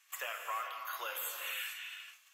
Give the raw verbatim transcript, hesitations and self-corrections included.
that rocky cliff.